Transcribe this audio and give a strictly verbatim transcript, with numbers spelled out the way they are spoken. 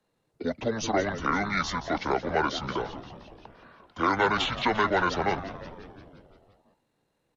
고통스러운 대응이 있을 것이라고 말했습니다. 대응하는 시점에 관해서는